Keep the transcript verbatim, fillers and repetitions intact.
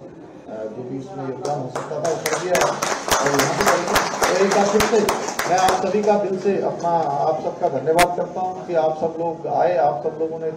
जो भी इसमें योगदान हो सकता था वो कर दिया और यहाँ भी करेंगे। और एक बार फिर से मैं आप सभी का दिल से अपना आप सबका धन्यवाद करता हूँ कि आप सब लोग आए, आप सब लोगों ने